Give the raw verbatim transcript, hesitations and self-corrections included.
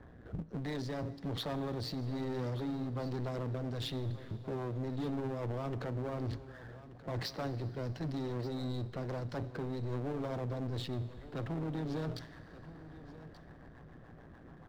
ډېر زیات نقصان ورسېږي، هغوی باندې لاره بنده شي او میلیونو افغان کډوال پاکستان کې پراته دي، هغوی تګ راتګ کوي، د هغو لاره بنده شي. تر ټولو ډېر زیات